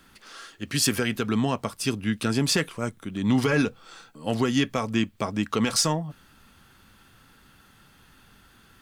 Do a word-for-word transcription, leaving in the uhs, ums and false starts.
Et puis c'est véritablement à partir du quinzième siècle voilà, que des nouvelles envoyées par des, par des commerçants